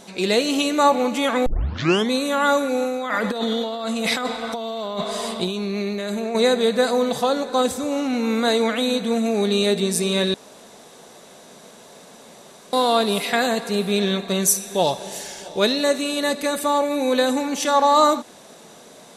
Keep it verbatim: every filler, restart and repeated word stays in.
إليه مرجعهم جميعا وعد الله حقا إنه يبدأ الخلق ثم يعيده ليجزي الصالحات بالقسط والذين كفروا لهم شراب